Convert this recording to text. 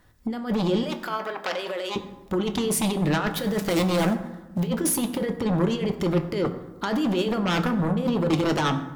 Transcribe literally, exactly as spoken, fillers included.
நமது எல்லை காவல் படைகளை புலிகேசியின் ராட்சத சைனியம் வெகு சீக்கிரத்தில் முறியடித்துவிட்டு அதிவேகமாக முன்னேறி வருகிறதாம்.